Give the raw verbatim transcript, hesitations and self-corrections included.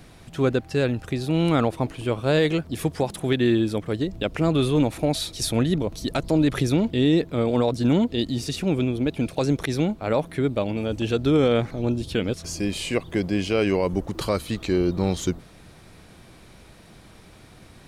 Tout adapté à une prison, elle enfreint plusieurs règles. Il faut pouvoir trouver des employés. Il y a plein de zones en France qui sont libres, qui attendent des prisons et euh, on leur dit non. Et ici, on veut nous mettre une troisième prison alors que bah, on en a déjà deux euh, à moins de dix kilomètres. C'est sûr que déjà, il y aura beaucoup de trafic dans ce